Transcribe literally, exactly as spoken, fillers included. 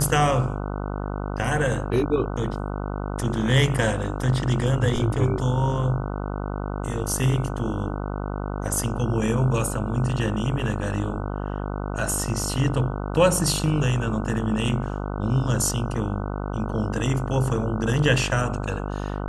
Gustavo, cara, Ei, do... tô- tudo bem, cara? Tô te ligando aí que eu Tranquilo. tô. Eu sei que tu, assim como eu, gosta muito de anime, né, cara? Eu assisti, tô, tô assistindo ainda, não terminei um assim que eu encontrei. Pô, foi um grande achado, cara.